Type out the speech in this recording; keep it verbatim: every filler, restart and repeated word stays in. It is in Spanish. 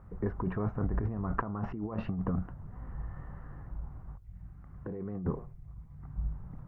escucho bastante, que se llama Kamasi Washington. Tremendo.